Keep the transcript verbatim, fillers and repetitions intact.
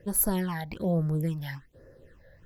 ga salad o mũthenya.